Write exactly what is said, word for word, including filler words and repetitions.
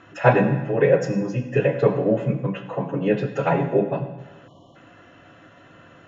Tallinn wurde er zum Musikdirektor berufen und komponierte drei Opern.